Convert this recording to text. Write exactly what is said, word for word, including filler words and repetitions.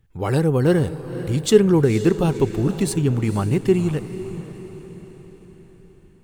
வளர வளர டீச்சருங்களோட எதிர்பார்ப்ப பூர்த்தி செய்ய முடியுமான்னே தெரியல.